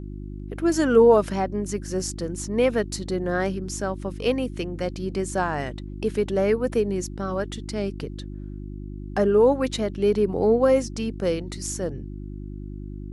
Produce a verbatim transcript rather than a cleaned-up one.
It was a law of Haddon's existence never to deny himself of anything that he desired, if it lay within his power to take it. A law which had led him always deeper into sin.